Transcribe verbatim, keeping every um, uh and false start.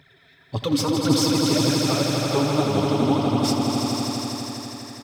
O tom samotném světě, ale o tom